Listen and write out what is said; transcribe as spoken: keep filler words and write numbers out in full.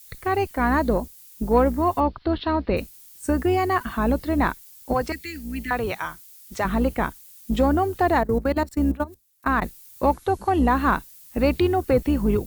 ᱮᱴᱠᱟᱨᱮ ᱠᱟᱬᱟ ᱫᱚ ᱜᱚᱨᱵᱷᱚ ᱚᱠᱛᱚ ᱥᱟᱣᱛᱮ ᱥᱟᱹᱜᱟᱹᱭᱟᱱᱟᱜ ᱦᱟᱞᱚᱛ ᱨᱮᱱᱟᱜ ᱚᱡᱮᱛᱮ ᱦᱩᱭ ᱫᱟᱲᱮᱭᱟᱜᱼᱟ, ᱡᱟᱦᱟᱸ ᱞᱮᱠᱟ ᱡᱚᱱᱚᱢ ᱛᱟᱨᱟ ᱨᱩᱵᱮᱞᱟ ᱥᱤᱱᱰᱨᱳᱢ ᱟᱨ ᱚᱠᱛᱚ ᱠᱷᱚᱱ ᱞᱟᱦᱟ ᱨᱮᱴᱤᱱᱳᱯᱮᱛᱷᱤ ᱦᱩᱭᱩᱜ